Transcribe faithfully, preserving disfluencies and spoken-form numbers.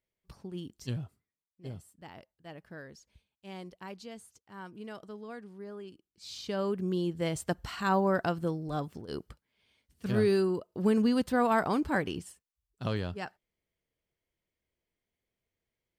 completeness yeah. yeah. that that occurs. And I just, um, you know, the Lord really showed me this, the power of the love loop through yeah. when we would throw our own parties. Oh, yeah. Yep.